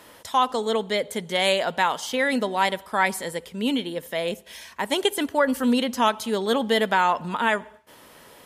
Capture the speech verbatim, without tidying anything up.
talk a little bit today about sharing the light of Christ as a community of faith, I think it's important for me to talk to you a little bit about my